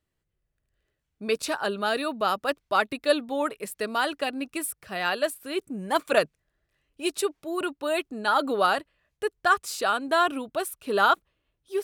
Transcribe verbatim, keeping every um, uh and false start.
مےٚ چھےٚ الماریو باپت پارٹیکل بورڈ استعمال کرنہٕ کس خیالس سۭتۍ نفرت۔ یہ چھ پوٗرٕ پٲٹھۍ ناگوار تہٕ تتھ شاندار روپس خلاف یُس